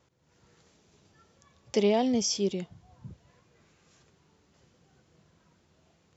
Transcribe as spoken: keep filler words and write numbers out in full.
ты реально сири